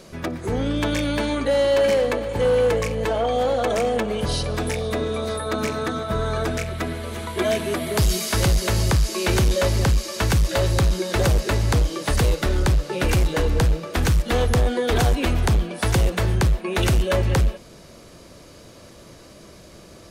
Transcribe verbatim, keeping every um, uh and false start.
ढूंढे तेरा निशान, लग तुमसे मिलके लगन, लगन लग तुमसे मिलके लगन, लगन लगी तुमसे मिलके लगन।